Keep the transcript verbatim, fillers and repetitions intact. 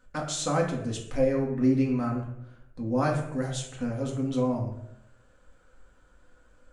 At sight of this pale, bleeding man, the wife grasped her husband's arm.